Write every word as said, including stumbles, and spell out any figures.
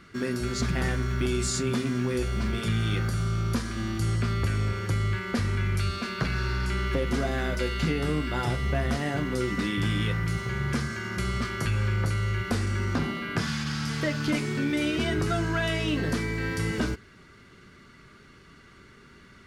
Humans can't be seen with me. They'd rather kill my family. They kicked me in the rain.